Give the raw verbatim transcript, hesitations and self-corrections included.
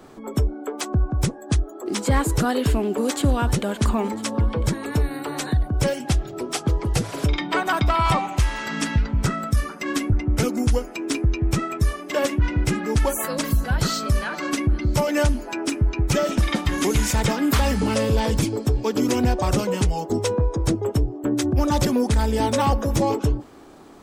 Just got it from go to app dot com. Hey, so flashy now. Oh, yeah. Hey, police I don't find my life, but you don't have pardon your moko. Una chumukali na kubo.